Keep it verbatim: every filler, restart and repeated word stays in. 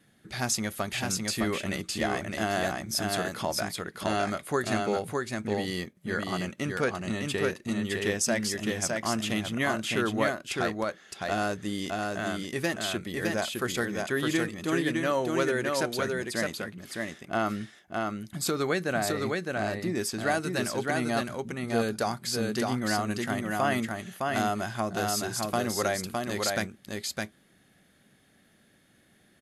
passing a function passing a to function an A P I, an A P I, uh, some sort of callback. Some sort of callback. Um, for example, um, for example, maybe you're maybe on an input on an in, input in, in your J S X, and you have an on change, and you're not sure what sure what type uh, the uh, the event um, should be, or that first argument, or you don't don't even know whether it accepts whether it accepts arguments or anything. Um, um, so the way that I so the way that I do this is rather than opening up opening the docs and digging around and trying to find trying to find how this is defined, what I'm expect expect.